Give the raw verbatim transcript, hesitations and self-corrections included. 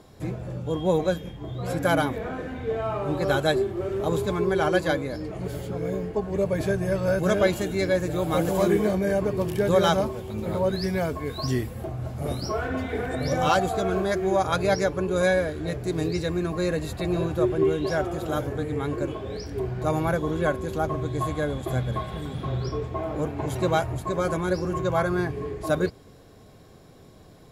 और वो होगा सीताराम, उनके दादाजी। अब उसके मन में लालच आ गया। उस समय उनको पूरा पैसा दिया गया, पूरा पैसे दिए गए थे जो मांगते थे। हमें यहाँ पे कब्जा दो लाख पटवारी जी ने आके जी। आज उसके मन में वो आ गया कि अपन जो है ये इतनी महंगी ज़मीन हो गई, रजिस्ट्री नहीं हुई, तो अपन जो इनसे अड़तीस लाख रुपए की मांग करें। तो अब हमारे गुरुजी अड़तीस लाख रुपए कैसे क्या व्यवस्था करें। और उसके बाद उसके बाद हमारे गुरुजी के बारे में सभी